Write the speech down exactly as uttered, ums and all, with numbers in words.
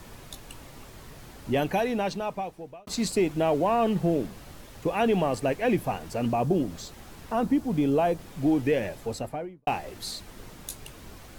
Yankari National Park for Bauchi State now one home to animals like elephants and baboons, and people they like go there for safari vibes.